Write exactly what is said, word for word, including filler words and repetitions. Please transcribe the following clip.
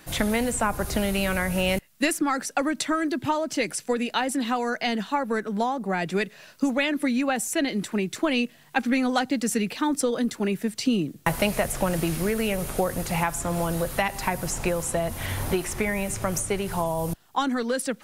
Tremendous opportunity on our hand. This marks a return to politics for the Eisenhower and Harvard law graduate who ran for U S Senate in twenty twenty after being elected to city council in twenty fifteen. I think that's going to be really important to have someone with that type of skill set, the experience from City Hall. On her list of